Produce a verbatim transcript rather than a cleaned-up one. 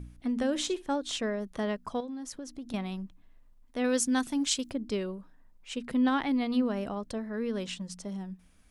And though she felt sure that a coldness was beginning, there was nothing she could do. She could not in any way alter her relations to him.